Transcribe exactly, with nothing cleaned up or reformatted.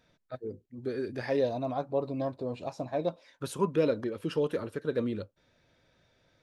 ايوه ب- دي حقيقه، انا معاك برضو انها بتبقى مش احسن حاجه، بس خد بالك بيبقى في شواطئ على فكره جميله.